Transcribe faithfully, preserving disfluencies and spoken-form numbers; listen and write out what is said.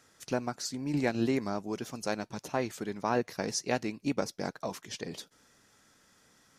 Wissenschaftler Maximilian Lehmer wurde von seiner Partei für den Wahlkreis Erding-Ebersberg aufgestellt.